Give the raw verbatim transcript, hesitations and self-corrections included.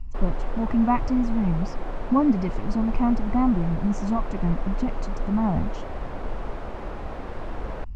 but, walking back to his rooms, wondered if it was on account of gambling that Missus Octagon objected to the marriage.